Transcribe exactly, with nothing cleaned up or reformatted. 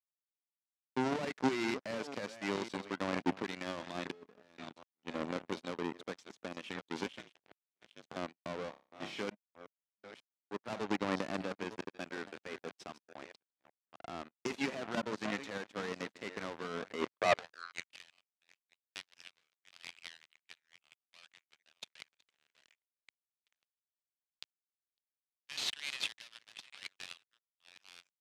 likely, as Castile, since we're going to be pretty narrow-minded, and, you know, because nobody expects the Spanish Inquisition, um, although you should, we're probably going to end up as the defender of the faith at some point. Um, if you have rebels in your territory and they've taken over a province,